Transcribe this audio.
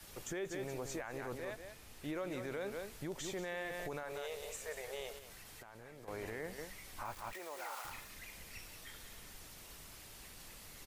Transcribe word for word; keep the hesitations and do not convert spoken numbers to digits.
죄 짓는 것이 아니거든. 이런 이들은 육신의 고난이 있으리니 나는 너희를 아끼노라.